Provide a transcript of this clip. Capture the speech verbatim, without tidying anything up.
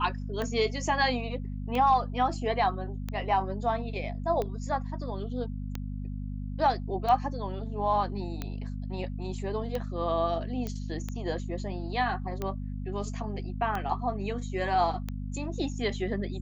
和谐，就相当于你要你要学两门两两门专业，但我不知道他这种就是不知道我不知道他这种就是说你你你学的东西和历史系的学生一样，还是说比如说是他们的一半，然后你又学了经济系的学生的一